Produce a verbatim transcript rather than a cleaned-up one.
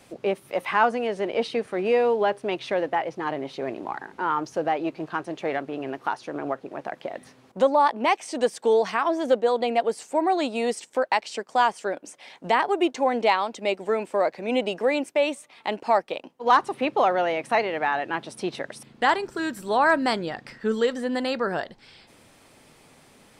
if, if housing is an issue for you, let's make sure that that is not an issue anymore, um, so that you can concentrate on being in the classroom and working with our kids. The lot next to the school houses a building that was formerly used for extra classrooms. That would be torn down to make room for a community green space and parking. Lots of people are really excited about it, not just teachers. That includes Laura Menyuk, who lives in the neighborhood.